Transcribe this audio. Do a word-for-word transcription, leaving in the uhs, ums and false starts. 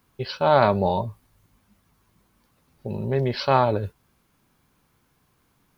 มีค่าหมอผมไม่มีค่าเลย